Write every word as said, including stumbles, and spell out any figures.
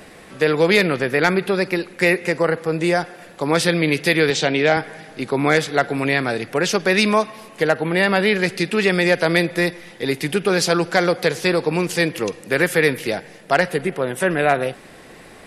del Gobierno, desde el ámbito de que, que, que correspondía, como es el Ministerio de Sanidad y como es la Comunidad de Madrid. Por eso pedimos que la Comunidad de Madrid restituya inmediatamente el Instituto de Salud Carlos tercero como un centro de referencia para este tipo de enfermedades.